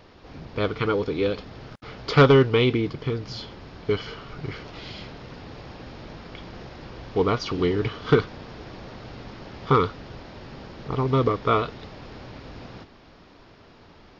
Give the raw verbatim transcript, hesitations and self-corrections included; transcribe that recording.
They haven't come out with it yet. Tethered, maybe, depends if... if well, that's weird. Huh. I don't know about that.